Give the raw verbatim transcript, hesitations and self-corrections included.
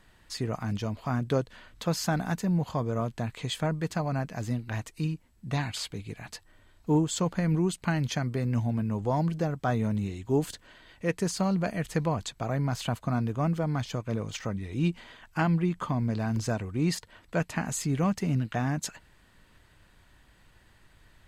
سی را انجام خواهند داد تا صنعت مخابرات در کشور بتواند از این قطعی درس بگیرد. او صبح امروز پنجشنبه نهم نوامبر در بیانیه‌ای گفت اتصال و ارتباط برای مصرف کنندگان و مشاغل استرالیایی امری کاملا ضروری است و تأثیرات این قطع